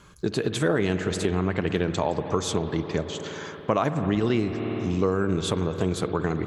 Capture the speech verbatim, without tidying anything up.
It's, it's very interesting. I'm not going to get into all the personal details, but I've really learned some of the things that we're going to be